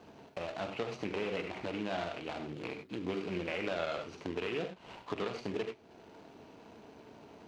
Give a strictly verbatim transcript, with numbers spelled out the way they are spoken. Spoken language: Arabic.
انا كنت بروح اسكندريه لان احنا لينا يعني جزء من العيله في اسكندريه، كنت بروح اسكندريه